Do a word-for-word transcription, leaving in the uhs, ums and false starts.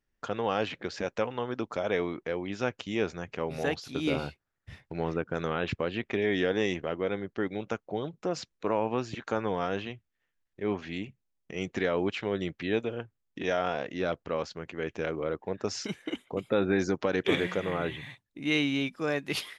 Canoagem, que eu sei até o nome do cara, é o, é o Isaquias, né? Que é o monstro da, Isaquias. o monstro da canoagem, pode crer. E olha aí, agora me pergunta quantas provas de canoagem eu vi entre a última Olimpíada e a, e a próxima que vai ter agora. Quantas, quantas vezes eu parei pra ver canoagem? E aí, e aí, quantas?